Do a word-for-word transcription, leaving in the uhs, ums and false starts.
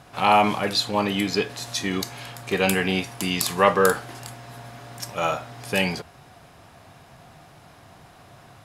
Um, I just want to use it to get underneath these rubber uh, things.